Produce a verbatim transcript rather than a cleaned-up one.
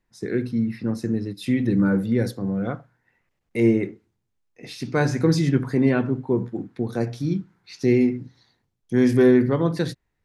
C'est eux qui finançaient mes études et ma vie à ce moment-là. Et je sais pas, c'est comme si je le prenais un peu co- pour, pour acquis. J'étais, je, je vais pas mentir,